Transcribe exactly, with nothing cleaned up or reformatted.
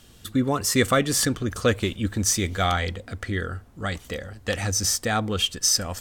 We want to see, if I just simply click it, you can see a guide appear right there that has established itself.